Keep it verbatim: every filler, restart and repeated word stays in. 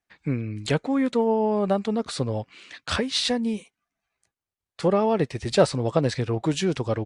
うん、逆を言うと、なんとなくその、会社に囚われてて、じゃあそのわかんないですけど、ろくじゅうとか